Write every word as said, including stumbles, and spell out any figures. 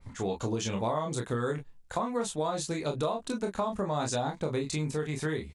Actual collision of arms occurred, Congress wisely adopted the Compromise Act of eighteen thirty-three.